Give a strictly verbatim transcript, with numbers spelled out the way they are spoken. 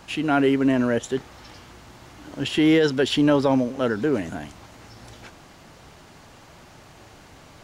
She's not even interested. She is, but she knows I won't let her do anything.